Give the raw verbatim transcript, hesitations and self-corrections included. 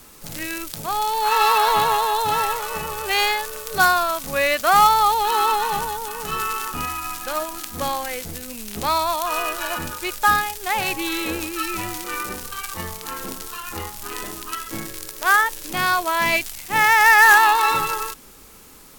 To fall in love with all those boys who mar refined ladies. But now I tell